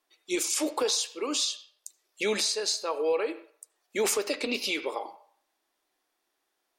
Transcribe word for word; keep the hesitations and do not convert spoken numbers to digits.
Yefuk asefrus, yules-as taɣuri, yufa-t akken i t-yebɣa.